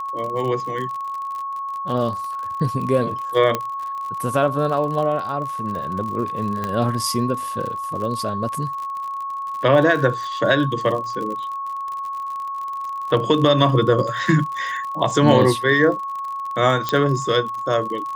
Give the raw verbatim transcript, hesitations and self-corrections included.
اه هو اسمه ايه؟ اه. جامد. خلصان. انت تعرف ان انا اول مره اعرف ان ان بر- إن نهر السين ده في في فرنسا عامه. اه لا ده في قلب فرنسا يا باشا. طب خد بقى النهر ده بقى. عاصمة ماشي. أوروبية. اه شبه السؤال بتاعك برضه.